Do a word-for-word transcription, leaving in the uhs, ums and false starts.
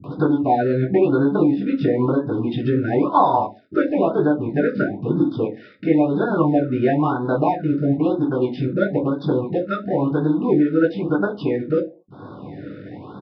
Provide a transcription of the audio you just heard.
totalitaria nel periodo del tredici dicembre e tredici gennaio. Oh, questo dato è già interessante, dice che la regione Lombardia manda dati incompleti per il cinquanta per cento a fronte del due virgola cinque per cento